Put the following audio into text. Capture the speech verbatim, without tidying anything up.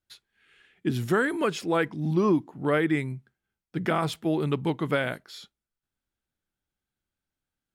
is very much like Luke writing the gospel in the book of Acts.